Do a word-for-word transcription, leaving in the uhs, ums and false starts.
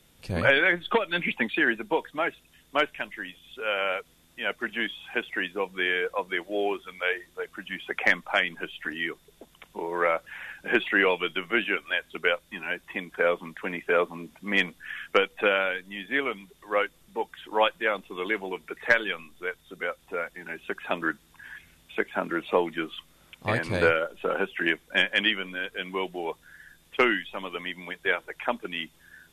Okay. It's quite an interesting series of books. Most most countries, uh, you know, produce histories of their of their wars, and they, they produce a campaign history or, or uh, a history of a division that's about, you know, ten thousand, twenty thousand men. But uh, New Zealand wrote books right down to the level of battalions. That's about, uh, you know, six hundred soldiers. Okay. And uh, so a history of, and, and even in World War Two, some of them even went down to company